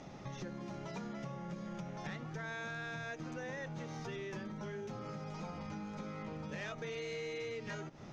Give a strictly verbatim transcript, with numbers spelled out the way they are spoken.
and cry to let you see them through. There'll be no